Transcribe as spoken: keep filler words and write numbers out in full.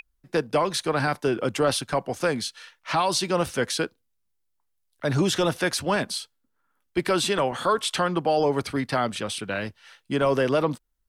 that Doug's going to have to address a couple things. How's he going to fix it? And who's going to fix Wentz? Because, you know, Hurts turned the ball over three times yesterday. You know, they let him